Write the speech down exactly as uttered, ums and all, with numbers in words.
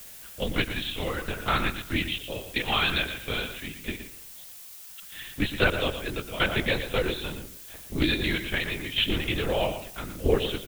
of which we saw the panic breach of the I N F Treaty. We stepped up in the fight against terrorism with a new training mission in Iraq and more support